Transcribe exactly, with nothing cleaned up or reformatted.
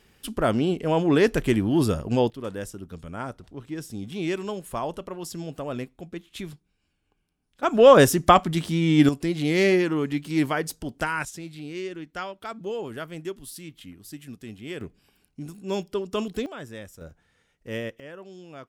Isso pra mim é uma muleta que ele usa, uma altura dessa do campeonato, porque assim, dinheiro não falta pra você montar um elenco competitivo. Acabou, esse papo de que não tem dinheiro, de que vai disputar sem dinheiro e tal, acabou, já vendeu pro City, o City não tem dinheiro, então não, então não tem mais essa. É, era uma,